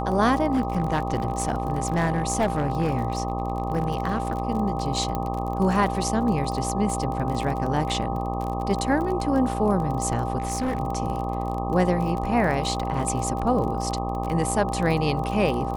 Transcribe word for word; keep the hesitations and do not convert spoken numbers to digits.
Aladdin had conducted himself in this manner several years, when the African magician, who had for some years dismissed him from his recollection, determined to inform himself with certainty whether he perished, as he supposed, in the subterranean cave